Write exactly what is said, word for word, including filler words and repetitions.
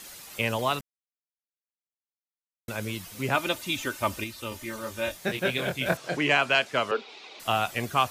And a lot of, I mean, we have enough t-shirt companies, so if you're a vet, they can get a t-shirt. We have that covered. Uh, and cost